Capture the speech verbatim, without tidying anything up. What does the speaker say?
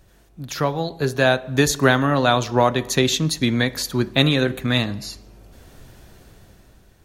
The trouble is that this grammar allows raw dictation to be mixed with any other commands.